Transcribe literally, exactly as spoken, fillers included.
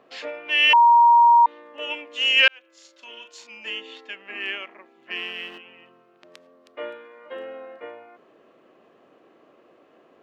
Nee, und jetzt tut's nicht mehr weh.